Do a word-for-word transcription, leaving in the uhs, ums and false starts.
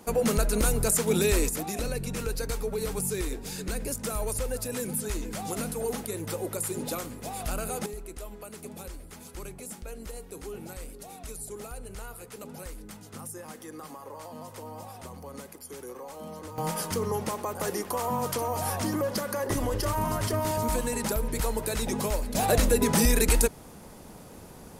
Abo monate nang ka se bolese di lala ke dilo tsa ka go ya bosele na ke sta wa sone tšhelentse monate wa weekend ka o ka se njam ara ga be ke company ke pan gore ke spend the whole night ke solane na ga ke na pride na se ha ke na maroko ba mbona ke tswere rono tsono papa di koto dilo tsa ka di mo chocho mfene di dampi ka mo ka le di koto a di ta di biri ke